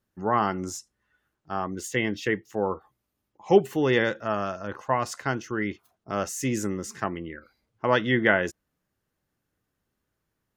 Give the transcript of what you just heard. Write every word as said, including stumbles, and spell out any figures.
runs um, to stay in shape for hopefully a, a cross-country uh, season this coming year. How about you guys?